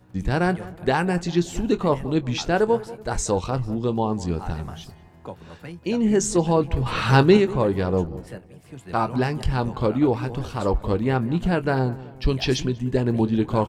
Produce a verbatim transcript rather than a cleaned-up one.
دیترن، در نتیجه سود کارخونه بیشتره و دست آخر حقوق ما هم زیادتر میشه. این حس و حال تو همه کارگرا بود. قبلا کمکاری و حتی خرابکاری هم میکردن، چون چشم دیدن مدیر کار